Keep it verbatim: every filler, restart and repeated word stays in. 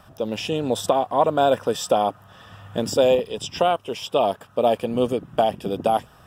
the machine will stop, automatically stop and say it's trapped or stuck, but I can move it back to the dock.